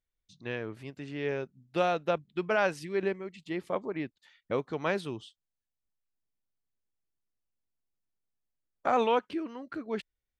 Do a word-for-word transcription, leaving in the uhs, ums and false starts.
né? O Vintage é da, da- do Brasil, ele é meu D J favorito. É o que eu mais ouço. A Loki eu nunca gostei.